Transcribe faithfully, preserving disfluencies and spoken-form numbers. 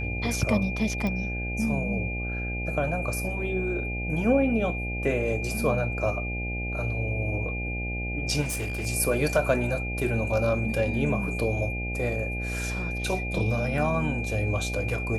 確かに確かに。うんそう。だからなんかそういう匂いによって実はなんか、あのー人生って実は豊かになってるのかなみうたいに今ふん。と思って、そうでちょすっとね。悩んじゃいました逆